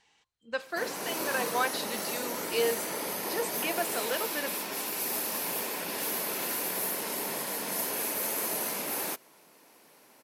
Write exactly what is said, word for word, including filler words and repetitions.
The first thing that I want you to do is just give us a little bit of